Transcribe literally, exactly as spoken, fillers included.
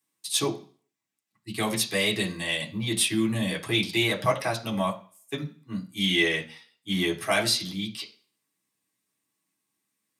to. Det gjorde vi tilbage den øh, niogtyvende april. Det er podcast nummer femten i, øh, i Privacy League.